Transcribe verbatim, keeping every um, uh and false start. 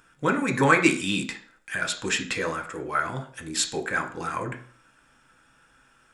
"When are we going to eat?" asked Bushytail after a while, and he spoke out loud.